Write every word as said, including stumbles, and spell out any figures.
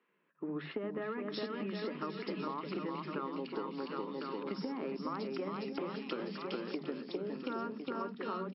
who will share their expertise to help you market and sell more books. Today, my guest expert is an author, podcast